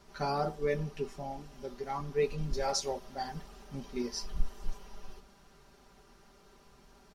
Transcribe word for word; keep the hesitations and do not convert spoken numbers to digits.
Carr went to form the groundbreaking jazz rock band Nucleus.